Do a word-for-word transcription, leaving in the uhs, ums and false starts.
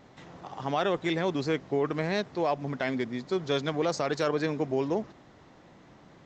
हमारे वकील हैं वो दूसरे कोर्ट में हैं, तो आप हमें टाइम दे दीजिए। तो जज ने बोला साढ़े चार बजे उनको बोल दो।